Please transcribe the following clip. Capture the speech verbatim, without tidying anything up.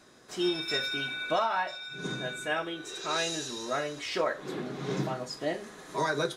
fifteen fifty, but that sound means time is running short. So we'll do a final spin. All right, let's